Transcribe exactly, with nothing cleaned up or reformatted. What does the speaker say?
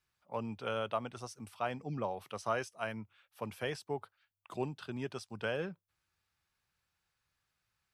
Und äh, damit ist das im freien Umlauf. Das heißt, ein von Facebook grundtrainiertes Modell